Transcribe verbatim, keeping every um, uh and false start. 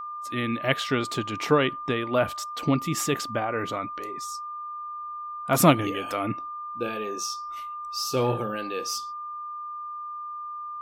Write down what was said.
in extras to Detroit, they left twenty-six batters on base. That's not going to yeah, get done. That is so horrendous.